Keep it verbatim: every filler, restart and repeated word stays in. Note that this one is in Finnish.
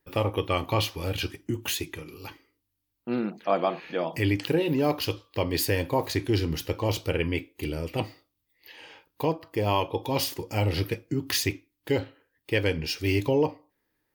tarkoitaan kasvuärsykeyksiköllä. Mm, aivan, joo. Eli treenijaksottamiseen kaksi kysymystä Kasperi Mikkilältä. Katkeaako kasvuärsykeyksikkö kevennysviikolla?